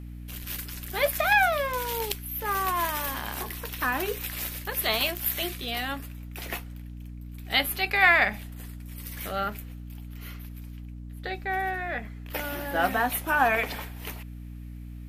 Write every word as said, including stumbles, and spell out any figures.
What's that? Hi. That's nice. Thank you. A sticker. Cool. Sticker. The best part.